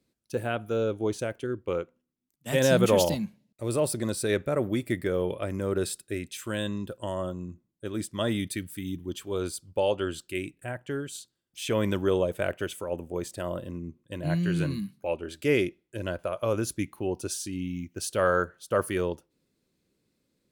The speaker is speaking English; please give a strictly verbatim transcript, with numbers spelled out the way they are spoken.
to have the voice actor, but That's can't have it all. I was also going to say, about a week ago, I noticed a trend on at least my YouTube feed, which was Baldur's Gate actors showing the real life actors for all the voice talent and, and actors mm. in Baldur's Gate. And I thought, oh, this would be cool to see the Star Starfield